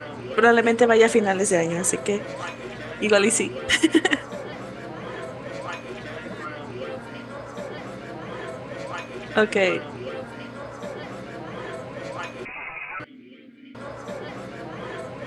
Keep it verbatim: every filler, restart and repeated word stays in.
Probablemente vaya a finales de año, así que igual y sí. Ok,